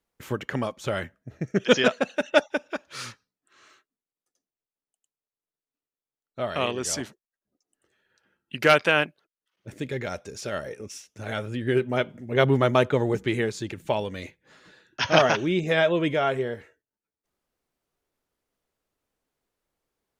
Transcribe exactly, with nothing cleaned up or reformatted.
for it to come up. Sorry. Yeah. All right. Uh, let's see. If... You got that? I think I got this. All right. Let's. I got, you're, my, I got to move my mic over with me here so you can follow me. All right. We had what we got here.